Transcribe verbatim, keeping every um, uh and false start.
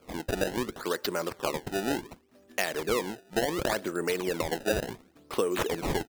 and measure the correct amount of product removed. Add it in, then add the remaining amount of linen. Close and